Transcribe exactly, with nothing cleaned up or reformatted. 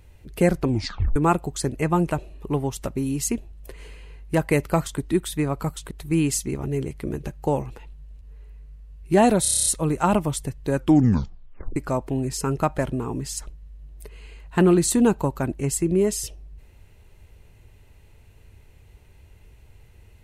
Kertomus Markuksen evankeliumista luvusta viisi, jakeet kaksikymmentäyksi kaksikymmentäviisi neljäkymmentäkolme. Jairos oli arvostettu ja tunnettu kaupungissaan Kapernaumissa. Hän oli synagogan esimies